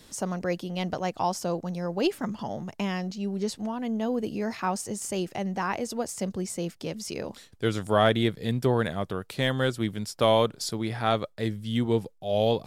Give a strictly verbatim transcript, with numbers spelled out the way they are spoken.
someone breaking in, but like also when you're away from home and you just want to know that your house is safe. And that is what SimpliSafe gives you. There's a variety of indoor and outdoor cameras we've installed, so we have a view of all